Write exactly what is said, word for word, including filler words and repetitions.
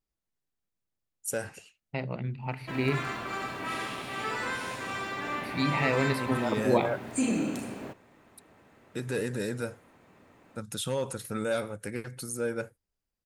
سهل. حيوان بحرف ليه. في حيوان اسمه الأرجوع. يا ايه ده ايه ده ايه ده ده انت شاطر في اللعبة، انت جبته ازاي ده؟